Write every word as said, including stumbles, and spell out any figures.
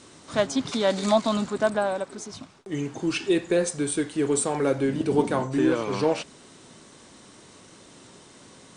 phréatique qui alimente en eau potable la, la possession. Une couche épaisse de ce qui ressemble à de l'hydrocarbure. Jean